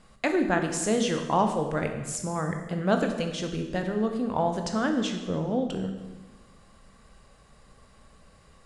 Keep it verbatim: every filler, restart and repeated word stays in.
Everybody says you're awful bright and smart, and Mother thinks you'll be better looking all the time as you grow older.